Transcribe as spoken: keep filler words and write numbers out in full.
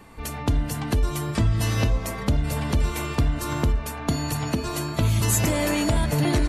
Staring up in